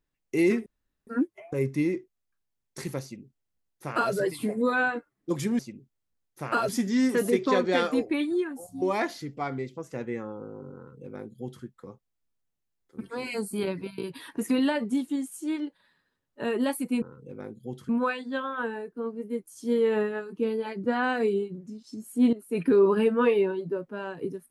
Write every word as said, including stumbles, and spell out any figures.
Et mmh. ça a été très facile. Enfin, ah bah tu vois. Donc je me suis dit, enfin, ah, je me suis dit, c'est qu'il y avait un... des pays aussi. Ouais, je sais pas, mais je pense qu'il y avait un, il y avait un gros truc quoi. Donc, ouais, il y avait, parce que là, difficile. Euh, là, c'était il y avait un gros truc. Moyen euh, quand vous étiez euh, au Canada et difficile, c'est que vraiment, ils ne doivent pas, ils doivent